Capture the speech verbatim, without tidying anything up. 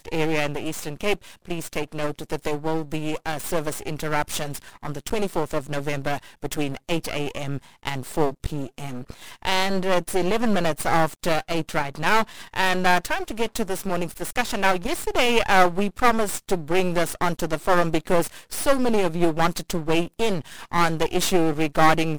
area in the Eastern Cape. Please take note that there will be uh, service interruptions on the twenty-fourth of November between eight a m and four p m And it's eleven minutes after eight right now, and uh, time to get to this morning's discussion. Now, yesterday uh, we promised to bring this onto the forum because so many of you wanted to weigh in on the issue regarding